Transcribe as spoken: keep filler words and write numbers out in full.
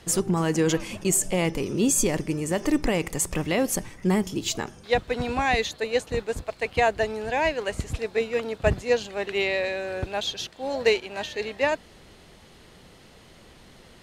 Досуг молодежи. И с этой миссией организаторы проекта справляются на отлично. Я понимаю, что если бы спартакиада не нравилась, если бы ее не поддерживали наши школы и наши ребята,